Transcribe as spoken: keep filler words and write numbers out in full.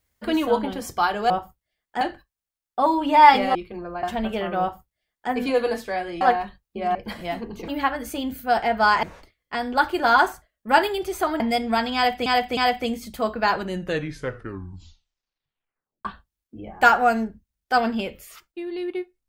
When you so walk much. into a spider web. Uh, oh yeah, yeah, you can relate. Trying to get horrible. it off. And if you live in Australia, like, yeah, yeah. You haven't seen forever, and lucky last, running into someone and then running out of thing, out of thing, out of things to talk about within thirty seconds. Yeah, that one, that one hits.